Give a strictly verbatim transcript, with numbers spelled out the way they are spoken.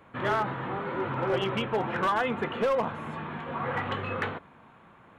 Yeah, are you people trying to kill us?